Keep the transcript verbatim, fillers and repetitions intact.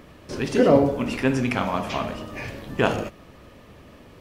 Richtig? Genau. Und ich grinse in die Kamera und freue mich. Ja.